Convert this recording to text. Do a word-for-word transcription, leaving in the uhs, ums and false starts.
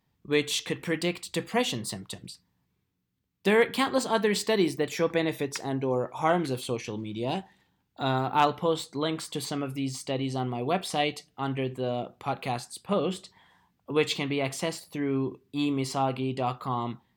which could predict depression symptoms. There are countless other studies that show benefits and or harms of social media. Uh, I'll post links to some of these studies on my website under the podcast's post, which can be accessed through emisagi.com